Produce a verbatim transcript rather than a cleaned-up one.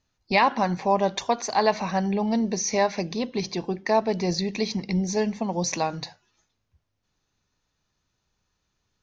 Japan fordert trotz aller Verhandlungen bisher vergeblich die Rückgabe der südlichen Inseln von Russland.